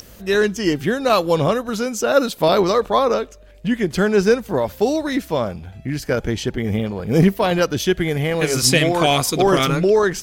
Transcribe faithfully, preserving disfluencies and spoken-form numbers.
Guarantee if you're not one hundred percent satisfied with our product, you can turn this in for a full refund. You just got to pay shipping and handling. And then you find out the shipping and handling it's is the same more, cost of the or product. It's more